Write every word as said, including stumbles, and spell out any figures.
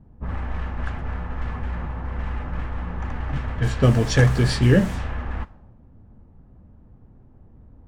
Just double check this here.